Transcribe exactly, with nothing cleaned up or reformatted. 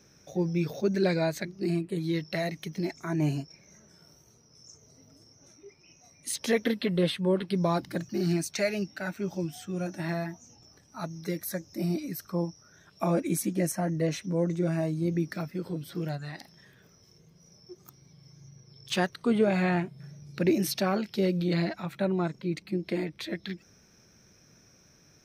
खुद भी खुद लगा सकते हैं कि ये टायर कितने आने हैं। इस ट्रैक्टर के डैशबोर्ड की बात करते हैं। स्टीयरिंग काफ़ी खूबसूरत है, आप देख सकते हैं इसको, और इसी के साथ डैशबोर्ड जो है ये भी काफ़ी खूबसूरत है। छत को जो है प्री इंस्टॉल किया गया है आफ्टर मार्केट, क्योंकि ट्रैक्टर